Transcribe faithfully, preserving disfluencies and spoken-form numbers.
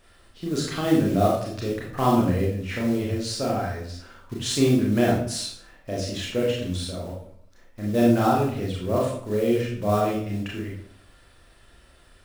He was kind enough to take a promenade and show me his size, which seemed immense as he stretched himself, and then nodded his rough grayish body into